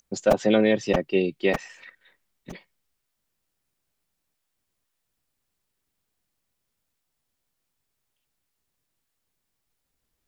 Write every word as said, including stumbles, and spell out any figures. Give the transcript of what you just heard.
Estás en la universidad, ¿qué, qué haces?